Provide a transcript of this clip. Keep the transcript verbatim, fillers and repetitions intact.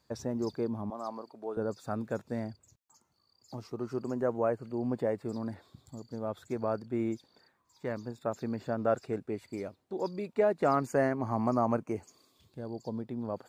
ऐसे हैं जो कि मोहम्मद आमिर को बहुत ज़्यादा पसंद करते हैं। और शुरू शुरू में जब वो आए तो धूम मचाई थी उन्होंने, और अपनी वापसी के बाद भी चैम्पियंस ट्रॉफी में शानदार खेल पेश किया। तो अभी क्या चांस हैं मोहम्मद आमिर के, क्या वो कमेटी में वापस